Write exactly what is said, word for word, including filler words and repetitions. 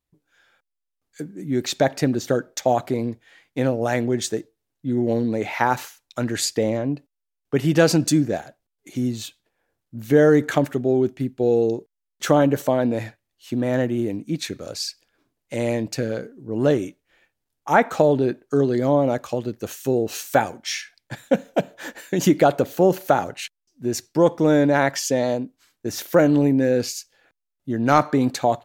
You expect him to start talking in a language that you only half understand, but he doesn't do that. He's very comfortable with people, trying to find the humanity in each of us and to relate. I called it early on, I called it the full Fouch. You got the full Fouch, this Brooklyn accent, this friendliness. You're not being talked